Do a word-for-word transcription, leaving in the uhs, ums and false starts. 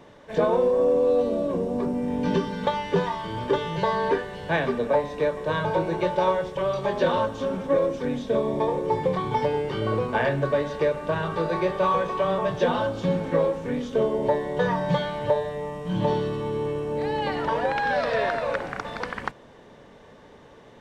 And the bass kept time to the guitar strum at Johnson's grocery store. And the bass kept time to the guitar strum at Johnson's grocery store.